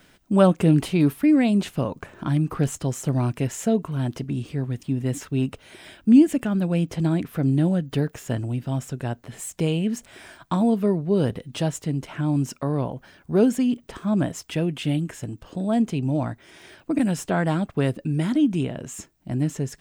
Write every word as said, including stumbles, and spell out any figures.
Welcome to Free Range Folk. I'm Crystal Sarakas. So glad to be here with you this week. Music on the way tonight from Noah Dirksen. We've also got the Staves, Oliver Wood, Justin Townes Earl, Rosie Thomas, Joe Jenks, and plenty more. We're going to start out with Matty Diaz, and this is